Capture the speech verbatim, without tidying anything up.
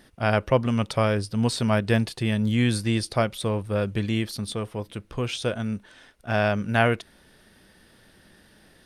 uh, problematize the Muslim identity and use these types of uh, beliefs and so forth to push certain um, narratives.